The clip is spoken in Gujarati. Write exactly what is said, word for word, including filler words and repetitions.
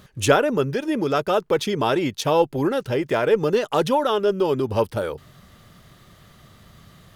જ્યારે મંદિરની મુલાકાત પછી મારી ઈચ્છાઓ પૂર્ણ થઈ ત્યારે મને અજોડ આનંદનો અનુભવ થયો.